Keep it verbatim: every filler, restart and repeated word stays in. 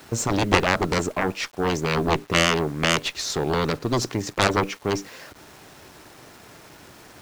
essa liberada das altcoins, né? O Ethereum, Matic, Solana, todas as principais altcoins